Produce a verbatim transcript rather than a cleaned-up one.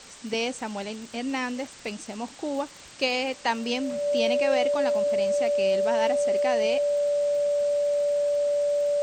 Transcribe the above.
de Samuel Hernández, Pensemos Cuba, que también tiene que ver con la conferencia que él va a dar acerca de